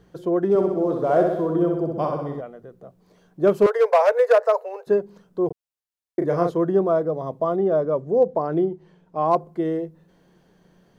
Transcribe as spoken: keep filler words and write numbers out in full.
Sodium को, जायद sodium को बाहर नहीं जाने देता। जब सोडियम बाहर नहीं जाता खून से तो जहाँ सोडियम आएगा वहाँ पानी आएगा, वो पानी आपके